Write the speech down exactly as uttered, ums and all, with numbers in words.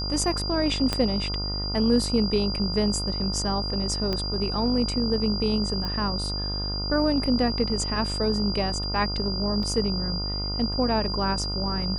This exploration finished, and Lucian being convinced that himself and his host were the only two living beings in the house, Berwin conducted his half-frozen guest back to the warm sitting room and poured out a glass of wine.